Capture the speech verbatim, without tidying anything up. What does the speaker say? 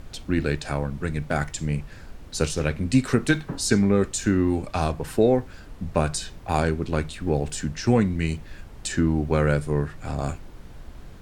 relay tower and bring it back to me such that I can decrypt it, similar to uh, before, but I would like you all to join me to wherever uh,